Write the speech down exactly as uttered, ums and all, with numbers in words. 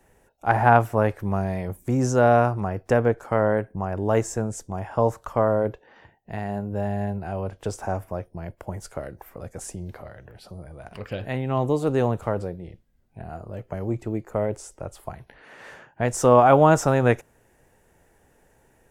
I have like my Visa, my debit card, my license, my health card, and then I would just have like my points card for like a scene card or something like that. Okay. And you know, those are the only cards I need. Yeah, like my week to week cards, that's fine. All right, so I wanted something like